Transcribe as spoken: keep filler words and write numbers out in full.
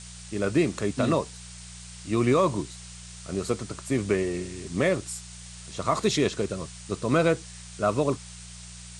ילדים, קייטנות, יולי-אוגוסט, אני עושה את התקציב במרץ, שכחתי שיש קייטנות. זאת אומרת, לעבור על